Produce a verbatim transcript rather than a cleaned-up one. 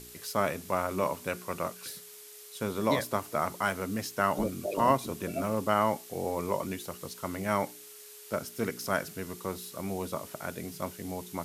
excited by a lot of their products. So there's a lot yeah. of stuff that I've either missed out on in the past or didn't know about, or a lot of new stuff that's coming out that still excites me because I'm always up for adding something more to my